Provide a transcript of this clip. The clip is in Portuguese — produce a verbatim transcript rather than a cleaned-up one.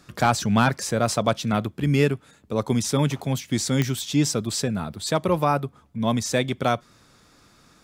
Cássio Marques será sabatinado primeiro pela Comissão de Constituição e Justiça do Senado. Se aprovado, o nome segue para